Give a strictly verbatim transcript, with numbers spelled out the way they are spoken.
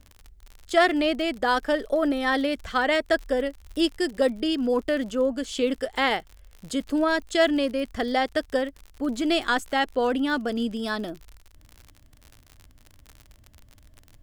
झरने दे दाखल होने आह्‌ले थाह्‌रै तक्कर इक गड्डी मोटर जोग शिड़क ऐ, जित्थुआं झरने दे थल्लै तक्कर पुज्जने आस्तै पौड़ियां बनी दियां न।